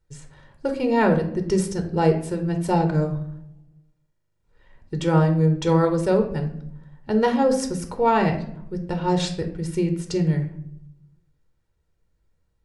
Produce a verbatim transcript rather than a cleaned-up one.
looking out at the distant lights of Mezzago. The drawing-room door was open, and the house was quiet with the hush that precedes dinner.